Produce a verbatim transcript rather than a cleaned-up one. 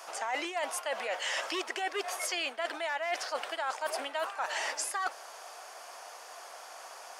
ძალიან ცდებიან. დიდგებით წინ და მე არაერთხელ თქვი და ახლაც მინდა ვთქვა.